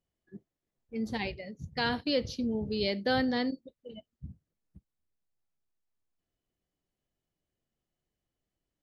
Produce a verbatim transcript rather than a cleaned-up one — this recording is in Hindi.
इनसाइडर्स काफी अच्छी मूवी है। The none.